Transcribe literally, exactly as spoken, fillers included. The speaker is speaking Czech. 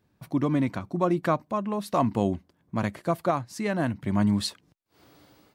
V Dominika Kubalíka padlo s tampou. Marek Kavka, C N N Prima News.